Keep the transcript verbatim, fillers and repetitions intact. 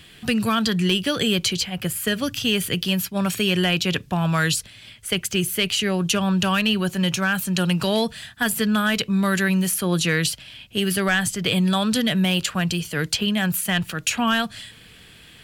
been granted legal aid to take a civil case against one of the alleged bombers. sixty-six-year-old John Downey, with an address in Donegal, has denied murdering the soldiers. He was arrested in London in May twenty thirteen and sent for trial.